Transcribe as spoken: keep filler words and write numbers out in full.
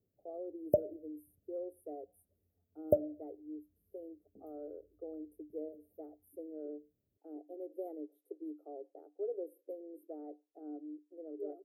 qualities or even skill sets um, that you think are going to give that singer uh, an advantage to be called back? What are those things that, um, you know, yeah.